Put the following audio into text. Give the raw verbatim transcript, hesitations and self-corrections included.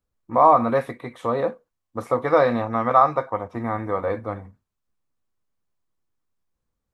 ما آه، انا ليا في الكيك شويه. بس لو كده يعني هنعملها عندك ولا هتيجي عندي ولا ايه الدنيا؟